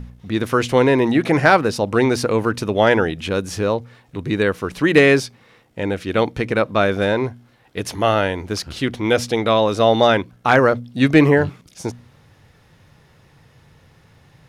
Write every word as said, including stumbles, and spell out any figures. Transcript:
Be the first one in, and you can have this. I'll bring this over to the winery, Judd's Hill. It'll be there for three days, and if you don't pick it up by then, it's mine. This cute nesting doll is all mine. Ira, you've been here since